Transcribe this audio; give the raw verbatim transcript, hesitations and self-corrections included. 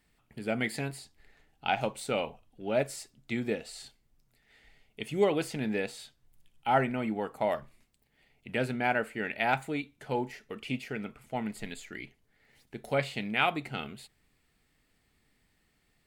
Does that make sense? I hope so. Let's do this. If you are listening to this, I already know you work hard. It doesn't matter if you're an athlete, coach, or teacher in the performance industry. The question now becomes,